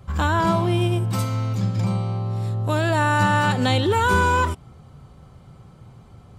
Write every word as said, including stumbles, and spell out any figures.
awit, wala na'y